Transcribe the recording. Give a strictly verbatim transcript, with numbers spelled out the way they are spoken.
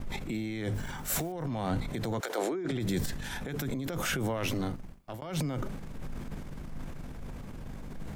и форма, и то, как это выглядит, это не так уж и важно. А важно,